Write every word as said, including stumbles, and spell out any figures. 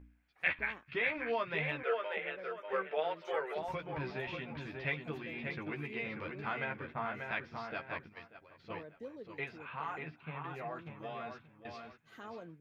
Game one, they had their moment where Baltimore was put in position to take the lead, to win the game, but time after time, Texas stepped up and made that play. So, as hot as Camden Yards was, as how and